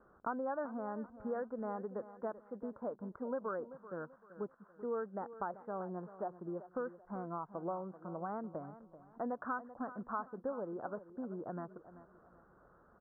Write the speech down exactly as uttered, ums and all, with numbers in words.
On the other hand, Pierre demanded that steps should be taken to liberate the serfs, which the steward met by showing the necessity of first paying off the loans from the land bank and the consequent impossibility of a speedy emancipation.